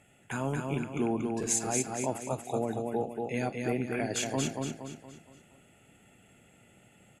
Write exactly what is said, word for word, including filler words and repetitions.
Town include the site of a Cold War airplane crash on